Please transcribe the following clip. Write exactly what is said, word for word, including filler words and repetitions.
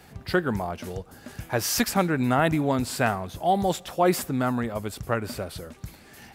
trigger module has six hundred ninety-one sounds, almost twice the memory of its predecessor.